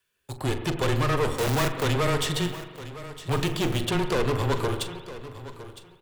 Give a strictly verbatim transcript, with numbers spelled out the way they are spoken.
ଏତେ ପରିମାଣର ହୋମୱାର୍କ କରିବାର ଅଛି ଯେ ମୁଁ ଟିକିଏ ବିଚଳିତ ଅନୁଭବ କରୁଛି।